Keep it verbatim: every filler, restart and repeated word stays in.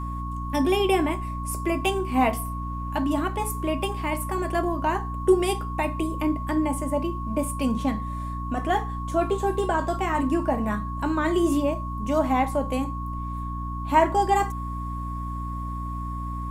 अगले इडियम है splitting hairs. अब यहाँ पे स्प्लिटिंग हेयर्स का मतलब होगा टू मेक पेटी एंड अननेसेसरी डिस्टिंक्शन, मतलब छोटी छोटी बातों पे आर्ग्यू करना। अब मान लीजिए जो हेयर्स होते हैं, हेयर को अगर आप